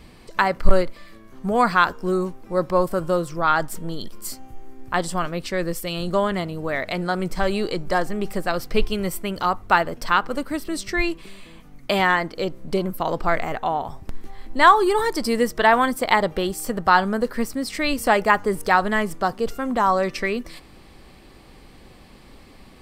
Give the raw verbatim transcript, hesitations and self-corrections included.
I put more hot glue where both of those rods meet. I just want to make sure this thing ain't going anywhere. And let me tell you, it doesn't, because I was picking this thing up by the top of the Christmas tree and it didn't fall apart at all. Now, you don't have to do this, but I wanted to add a base to the bottom of the Christmas tree, so I got this galvanized bucket from Dollar Tree.